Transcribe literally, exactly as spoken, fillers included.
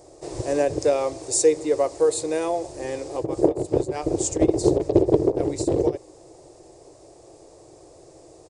and that um, the safety of our personnel and of our customers out in the streets that we supply.